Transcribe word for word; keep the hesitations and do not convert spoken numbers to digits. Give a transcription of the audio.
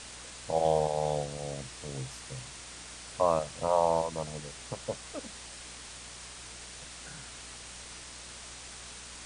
ああ、そうですか。はい。ああ、なるほど。